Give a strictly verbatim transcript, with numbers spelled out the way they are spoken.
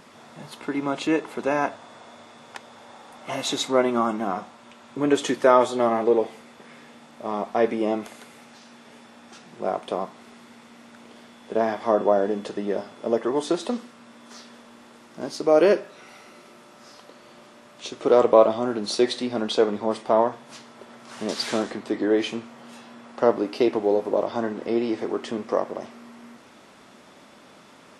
that's pretty much it for that. And it's just running on uh, Windows two thousand on our little uh, I B M laptop that I have hardwired into the uh, electrical system. That's about it. Should put out about one hundred sixty, one hundred seventy horsepower in its current configuration. Probably capable of about one hundred eighty if it were tuned properly.